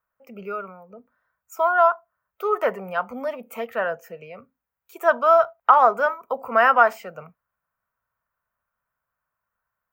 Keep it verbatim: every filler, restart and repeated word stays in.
biliyorum oldum. Sonra dur dedim ya bunları bir tekrar hatırlayayım. Kitabı aldım, okumaya başladım.